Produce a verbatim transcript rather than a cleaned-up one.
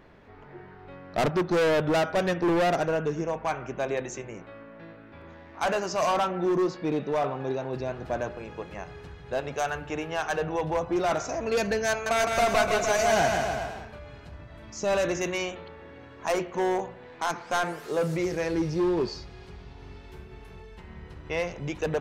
Kartu ke delapan yang keluar adalah The Hierophant. Kita lihat di sini. Ada seseorang guru spiritual memberikan wejangan kepada pengikutnya. Dan di kanan kirinya ada dua buah pilar. Saya melihat dengan mata batin saya. Saya lihat di sini, Heiko akan lebih religius. Oke, di kedepan